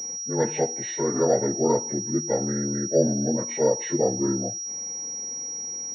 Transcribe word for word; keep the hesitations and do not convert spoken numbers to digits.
nimelt sattus see kevadel korjatud vitamiinipomm mõneks ajaks sügavkülma.